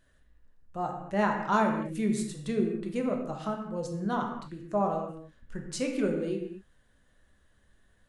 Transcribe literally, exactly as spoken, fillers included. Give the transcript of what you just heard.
But that I refused to do. To give up the hunt was not to be thought of, particularly